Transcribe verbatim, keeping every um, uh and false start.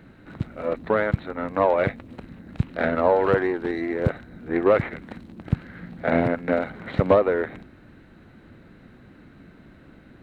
uh, friends in Hanoi, and already the uh, the Russians and uh, some other